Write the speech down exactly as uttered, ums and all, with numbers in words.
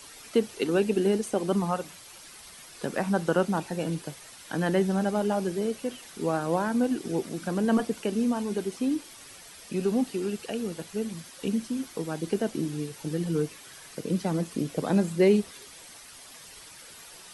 تكتب الواجب اللي هي لسه واخداه النهارده. طب احنا اتدربنا على الحاجه امتى؟ انا لازم انا بقى اللي اقعد اذاكر و- واعمل و- وكمان لما تتكلمي مع المدرسين يلوموكي يقولوا لك ايوه ذاكري لهم انتي، وبعد كده ابقي حلي لها الواجب. طب انتي عملتي ايه؟ طب انا ازاي